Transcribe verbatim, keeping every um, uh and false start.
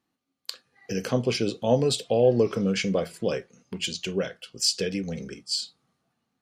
It accomplishes almost all locomotion by flight, which is direct, with steady wing beats.